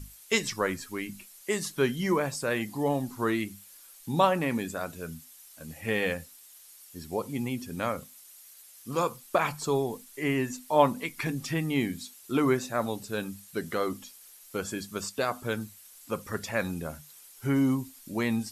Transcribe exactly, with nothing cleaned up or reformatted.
It's race week, it's the U S A Grand Prix. My name is Adam, and here is what you need to know. The battle is on, it continues. Lewis Hamilton, the GOAT, versus Verstappen, the Pretender. Who wins